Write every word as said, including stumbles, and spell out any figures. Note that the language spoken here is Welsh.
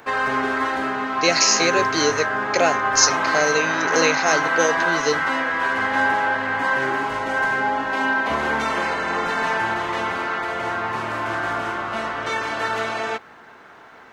Deallir y bydd y grant yn cael ei leihau bob blwyddyn.